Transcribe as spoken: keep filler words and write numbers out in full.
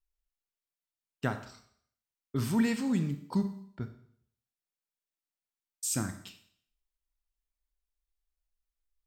quatre. Voulez-vous une coupe? cinq.